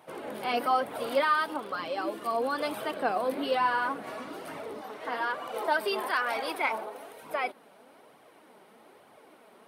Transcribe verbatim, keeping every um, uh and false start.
誒個紙啦，同埋有個 warning sticker O P 啦，係啦。首先就係呢隻，就係